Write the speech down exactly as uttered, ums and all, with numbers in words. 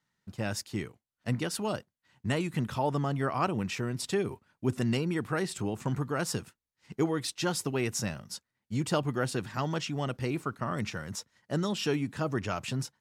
Podcast Q. And guess what? Now you can call them on your auto insurance too with the Name Your Price tool from Progressive. It works just the way it sounds. You tell Progressive how much you want to pay for car insurance, and they'll show you coverage options